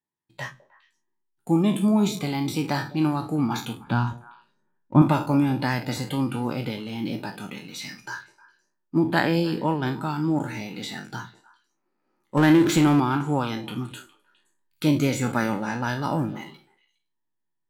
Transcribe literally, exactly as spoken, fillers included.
Kun nyt muistelen sitä, minua kummastuttaa. On pakko myöntää, että se tuntuu edelleen epätodelliselta. Mutta ei ollenkaan murheelliselta. Olen yksinomaan huojentunut. Kenties jopa jollain lailla onnellinen.